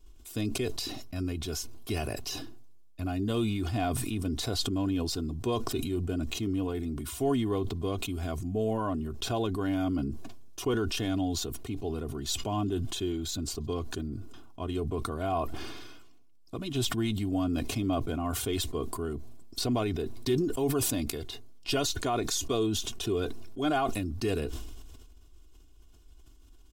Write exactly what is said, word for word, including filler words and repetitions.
think it and they just get it. And I know you have even testimonials in the book that you had been accumulating before you wrote the book. You have more on your Telegram and Twitter channels of people that have responded to since the book and audiobook are out. Let me just read you one that came up in our Facebook group. Somebody that didn't overthink it, just got exposed to it, went out and did it.